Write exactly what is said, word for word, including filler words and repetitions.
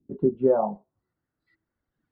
to gel.